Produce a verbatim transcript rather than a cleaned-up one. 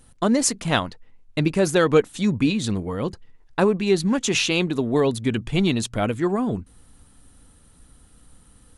On this account, and because there are but few bees in the world, I would be as much ashamed of the world's good opinion as proud of your own.